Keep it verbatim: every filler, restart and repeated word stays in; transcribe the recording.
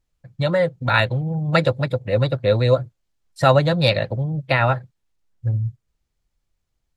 Nhóm mấy bài cũng mấy chục mấy chục triệu mấy chục triệu view á, so với nhóm nhạc là cũng cao á. Ừ.